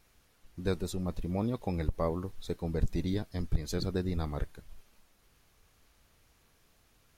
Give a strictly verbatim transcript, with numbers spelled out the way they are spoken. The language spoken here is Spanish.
Desde su matrimonio con el Pablo se convertiría en princesa de Dinamarca.